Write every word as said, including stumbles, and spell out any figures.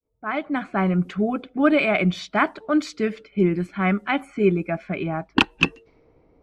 Bald nach seinem Tod wurde er in Stadt und Stift Hildesheim als Seliger verehrt.